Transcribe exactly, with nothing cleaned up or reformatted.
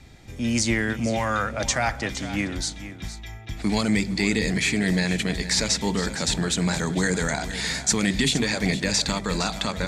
easier, more attractive to use. We want to make data and machinery management accessible to our customers no matter where they're at. So in addition to having a desktop or laptop